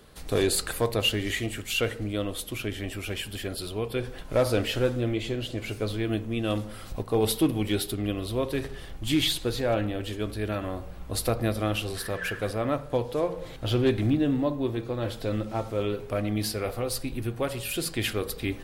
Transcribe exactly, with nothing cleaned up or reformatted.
To jest kwota sześćdziesiąt trzy miliony sto sześćdziesiąt sześć tysięcy złotych. Razem średnio miesięcznie przekazujemy gminom około sto dwadzieścia milionów złotych. Dziś specjalnie o dziewiątej rano ostatnia transza została przekazana po to, żeby gminy mogły wykonać ten apel pani minister Rafalskiej i wypłacić wszystkie środki